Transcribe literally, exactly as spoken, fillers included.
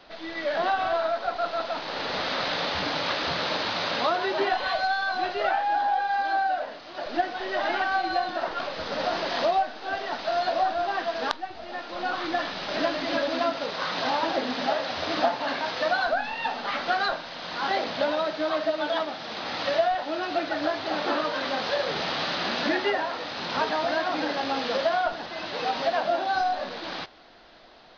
Ada orang